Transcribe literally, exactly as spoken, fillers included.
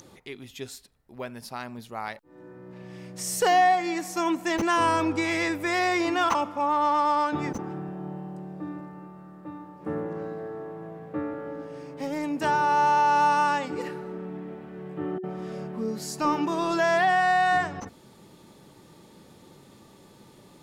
It was just when the time was right. Say something, I'm giving up on you. And I will stumble and